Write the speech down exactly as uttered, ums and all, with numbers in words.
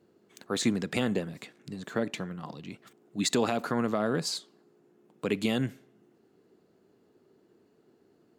or excuse me, the pandemic is the correct terminology. We still have coronavirus, but again,